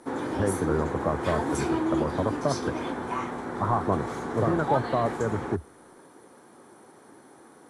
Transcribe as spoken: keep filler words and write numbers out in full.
henkilö, jonka kanssa ajattelin, että voisi aloittaa se. Aha, no niin. No siinä kohtaa tietysti